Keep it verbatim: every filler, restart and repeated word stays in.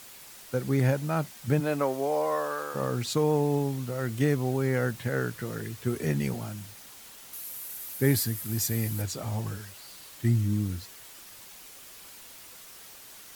that we had not been in a war or sold or gave away our territory to anyone. Basically saying that's ours to use.